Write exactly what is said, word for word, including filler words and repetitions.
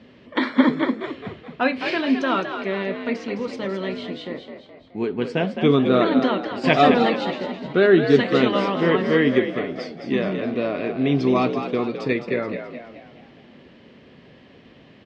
I mean, Phil and Doug, uh, basically, what's their relationship? What, what's that? Phil and Doug. Phil and Doug. What's their relationship? Very good Sexual friends. Very, very good friends. Yeah, and uh, it means a lot to Phil to take... Um,